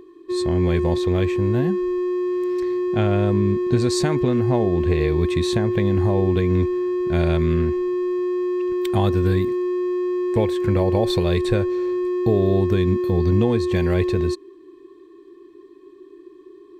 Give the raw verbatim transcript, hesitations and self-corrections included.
Sine wave oscillation there. Um, there's a sample and hold here, which is sampling and holding um, either the voltage controlled oscillator or the or the noise generator. That's